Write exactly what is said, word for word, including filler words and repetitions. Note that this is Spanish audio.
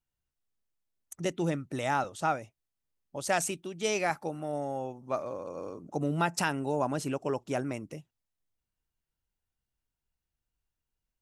de tus empleados, ¿sabes? O sea, si tú llegas como, uh, como un machango, vamos a decirlo coloquialmente,